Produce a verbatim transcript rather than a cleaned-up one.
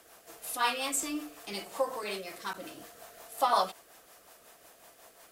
financing and incorporating your company. Follow